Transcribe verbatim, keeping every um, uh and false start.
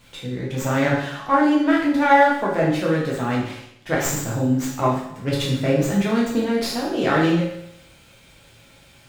interior designer Arlene McIntyre for Ventura Design dresses the homes of the rich and famous and joins me now to tell me. Arlene,